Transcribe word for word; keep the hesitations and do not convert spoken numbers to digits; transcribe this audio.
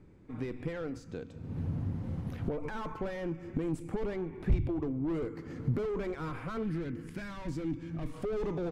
their parents did. Well, our plan means putting people to work, building a hundred thousand affordable